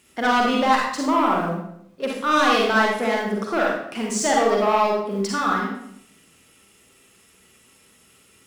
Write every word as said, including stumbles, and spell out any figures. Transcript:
and I'll be back tomorrow, if I and my friend the clerk can settle it all in time."